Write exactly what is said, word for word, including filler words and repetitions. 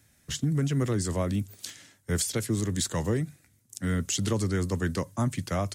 Będziemy realizowali w strefie uzdrowiskowej przy drodze dojazdowej do amfiteatru